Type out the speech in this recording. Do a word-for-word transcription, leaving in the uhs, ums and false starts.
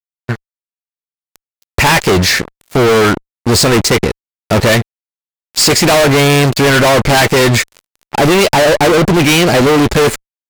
package for the Sunday Ticket, okay? sixty dollars game, three hundred dollars package. I didn't. I, I opened the game. I literally played